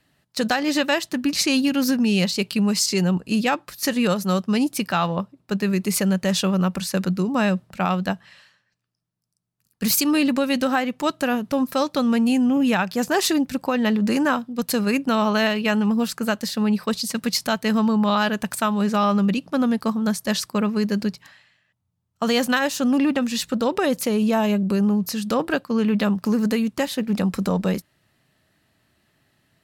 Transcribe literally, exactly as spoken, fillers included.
Що далі живеш, то більше її розумієш якимось чином. І я б серйозно, от мені цікаво подивитися на те, що вона про себе думає, правда. При всій моїй любові до Гаррі Поттера, Том Фелтон мені, ну як, я знаю, що він прикольна людина, бо це видно, але я не можу сказати, що мені хочеться почитати його мемуари так само і з Аланом Рікманом, якого в нас теж скоро видадуть. Але я знаю, що ну, людям же ж подобається, і я якби, ну це ж добре, коли людям, коли видають те, що людям подобається.